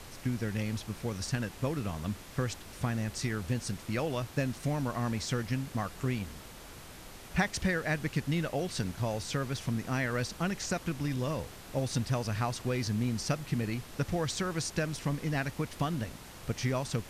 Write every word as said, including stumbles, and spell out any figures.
Threw their names before the Senate voted on them. First financier Vincent Viola, then former Army surgeon Mark Green. Taxpayer advocate Nina Olson calls service from the I R S unacceptably low. Olson tells a House Ways and Means subcommittee the poor service stems from inadequate funding, but she also